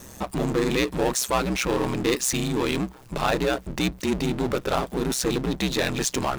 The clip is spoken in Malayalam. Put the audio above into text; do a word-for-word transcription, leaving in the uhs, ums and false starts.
മുംബൈയിലെ വോക്സ് വാഗൺ ഷോറൂമിന്റെ സിഇഒയും ഭാര്യ ദീപ്തി ദീപു ബത്ര ഒരു സെലിബ്രിറ്റി ജേർണലിസ്റ്റുമാണ്.